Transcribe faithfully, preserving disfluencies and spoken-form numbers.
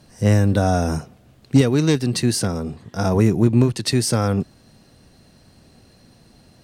And, uh, yeah, we lived in Tucson. Uh, we, we moved to Tucson